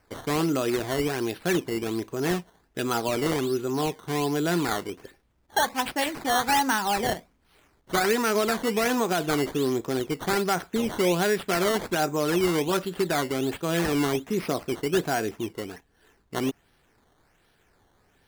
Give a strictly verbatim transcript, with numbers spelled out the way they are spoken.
داستان لایه‌های عمیق‌تری پیدا می‌کنه به مقاله امروز ما کاملا مربوطه. خب پس بریم سراغ مقاله. برای مقاله رو با این مقدمه شروع میکنه که چند وقت پیش شوهرش براش درباره رباتی که در دانشگاه ام آی تی ساخته شده تعریف میکنه.